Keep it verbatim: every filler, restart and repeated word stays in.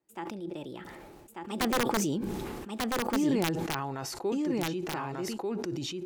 stato in libreria. Ma è davvero così? Ma è davvero così? In realtà un ascolto, in realtà, digitale, un ascolto digitale